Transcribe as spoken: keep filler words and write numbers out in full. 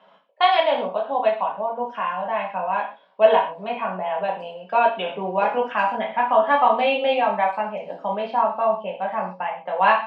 ถ้างั้นเดี๋ยวหนูก็โทรไปขอโทษลูกค้าก็ได้ค่ะว่าวันหลังไม่ทำแล้วแบบนี้ก็เดี๋ยวดูว่าลูกค้าคนไหนถ้าเขาถ้าเขาไม่ไม่ยอมรับความเห็นหรือเขาไม่ชอบก็โอเคก็ทำไปแต่ว่า